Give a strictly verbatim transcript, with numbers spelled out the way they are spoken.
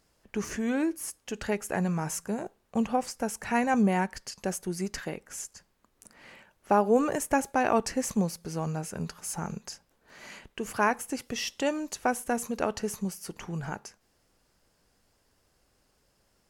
Du fühlst, du trägst eine Maske und hoffst, dass keiner merkt, dass du sie trägst. Warum ist das bei Autismus besonders interessant? Du fragst dich bestimmt, was das mit Autismus zu tun hat.